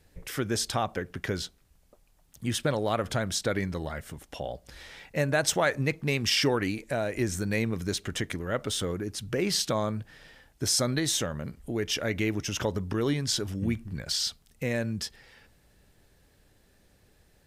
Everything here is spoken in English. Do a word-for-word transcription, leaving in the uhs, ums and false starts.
for this topic because you spent a lot of time studying the life of Paul. And that's why nicknamed Shorty uh, is the name of this particular episode. It's based on the Sunday sermon, which I gave, which was called The Brilliance of Weakness. And